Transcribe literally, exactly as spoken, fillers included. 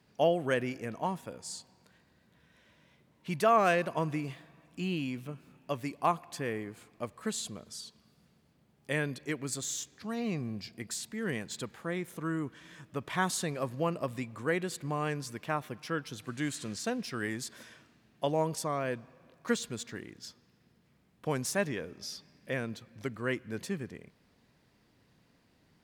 already in office. He died on the eve of the octave of Christmas, and it was a strange experience to pray through the passing of one of the greatest minds the Catholic Church has produced in centuries alongside Christmas trees, poinsettias, and the Great Nativity.